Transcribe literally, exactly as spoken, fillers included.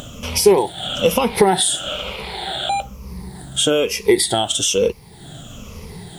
So, if I press search, it starts to search.